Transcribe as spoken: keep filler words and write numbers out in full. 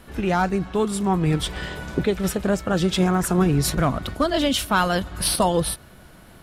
Ampliada em todos os momentos. O que, é que você traz para a gente em relação a isso? Pronto. Quando a gente fala sol